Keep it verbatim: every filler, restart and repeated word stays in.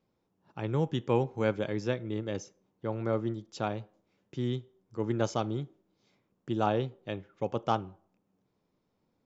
I know people who have the exact name as Yong Melvin Yik Chye P Govindasamy Pillai and Robert Tan